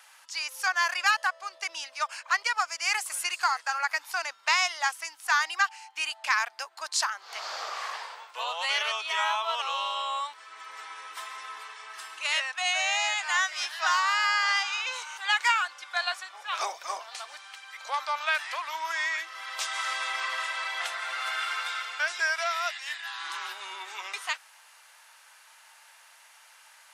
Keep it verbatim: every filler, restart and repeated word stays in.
Sono arrivata a Ponte Milvio. Andiamo a vedere se si ricordano la canzone Bella senza anima di Riccardo Cocciante. Povero diavolo, che pena mi fai. Me la canti, Bella senza anima? Oh, oh. E quando ho letto lui ed era di più.